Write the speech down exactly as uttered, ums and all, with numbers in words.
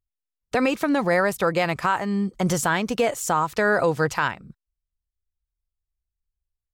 They're made from the rarest organic cotton and designed to get softer over time.